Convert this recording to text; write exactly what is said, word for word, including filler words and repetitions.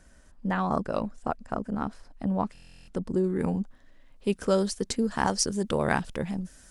Now I'll go, thought Kalganov, and walking to the blue room, he closed the two halves of the door after him.